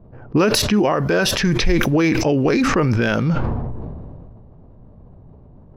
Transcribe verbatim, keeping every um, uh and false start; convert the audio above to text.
Let's do our best to take weight away from them